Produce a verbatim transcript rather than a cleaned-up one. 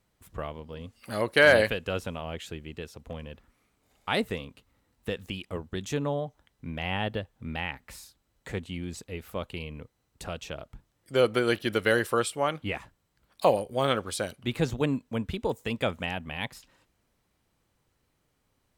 probably. Okay. And if it doesn't, I'll actually be disappointed. I think that the original Mad Max could use a fucking touch-up. The, the like the very first one? Yeah. Oh, one hundred percent. Because when, when people think of Mad Max,